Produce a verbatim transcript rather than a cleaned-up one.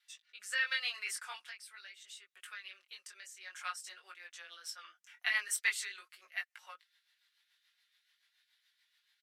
examining this complex relationship between intimacy and trust in audio journalism, and especially looking at pod